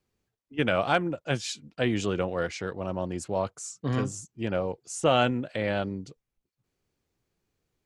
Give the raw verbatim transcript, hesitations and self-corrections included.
you know, I'm I, sh- I usually don't wear a shirt when I'm on these walks because mm-hmm. you know, sun and